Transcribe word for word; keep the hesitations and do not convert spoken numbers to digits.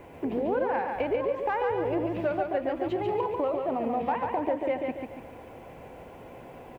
Jura? Ele, ele sai, ele absorve a presença de uma planta, não, não vai acontecer assim.